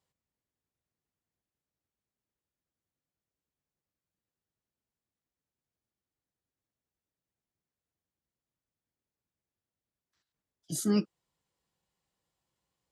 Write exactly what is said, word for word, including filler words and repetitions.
Kesinlikle.